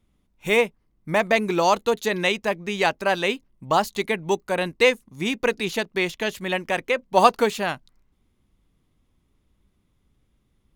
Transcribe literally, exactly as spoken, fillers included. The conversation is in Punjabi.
ਹੇ! ਮੈਂ ਬੰਗਲੌਰ ਤੋਂ ਚੇਨਈ ਤੱਕ ਦੀ ਯਾਤਰਾ ਲਈ ਬੱਸ ਟਿਕਟ ਬੁੱਕ ਕਰਨ 'ਤੇ ਵੀਹ ਪ੍ਰਤੀਸ਼ਤ ਪੇਸ਼ਕਸ਼ ਮਿਲਣ ਕਰਕੇ ਬਹੁਤ ਖੁਸ਼ ਹਾਂ।